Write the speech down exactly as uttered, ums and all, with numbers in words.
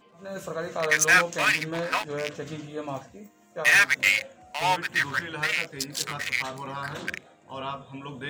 अपने सरकारी कार्यालयों कैंटीन में जो है चेकिंग की है मास्क की। क्या कोविड की दूसरी लहर का तेजी के साथ प्रसार हो रहा है और आप हम लोग देख